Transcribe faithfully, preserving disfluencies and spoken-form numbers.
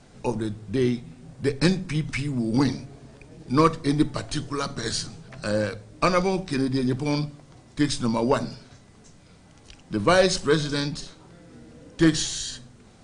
of the day, the N P P will win, not any particular person. Uh, Honorable Kennedy Agyapong takes number one. The Vice President takes